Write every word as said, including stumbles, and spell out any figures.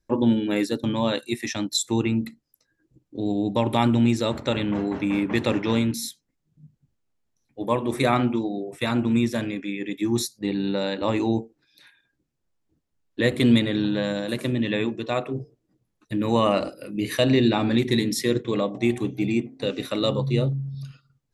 برضه مميزاته ان هو efficient storing، وبرضه عنده ميزة اكتر انه بيتر جوينتس، وبرضه في عنده في عنده ميزة ان بيريديوس الاي او. لكن من ال لكن من العيوب بتاعته ان هو بيخلي عملية الانسيرت والابديت والديليت بيخليها بطيئة.